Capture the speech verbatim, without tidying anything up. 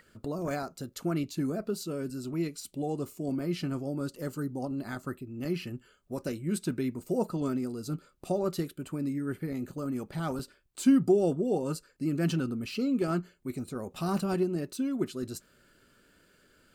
blow out to twenty-two episodes as we explore the formation of almost every modern African nation, what they used to be before colonialism, politics between the European colonial powers, two Boer wars, the invention of the machine gun. We can throw apartheid in there too, which leads us...